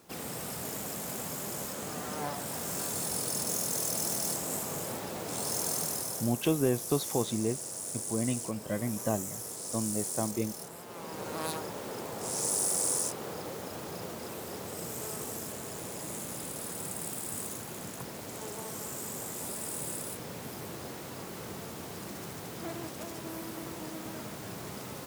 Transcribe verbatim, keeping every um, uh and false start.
Muchos de estos fósiles se pueden encontrar en Italia, donde están bien